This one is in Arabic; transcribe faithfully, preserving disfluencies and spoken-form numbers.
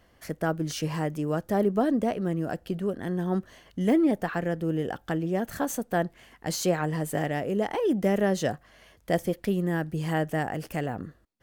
خطاب الجهادي وطالبان دائما يؤكدون أنهم لن يتعرضوا للأقليات خاصة الشيعة الهزارة. إلى أي درجة تثقين بهذا الكلام؟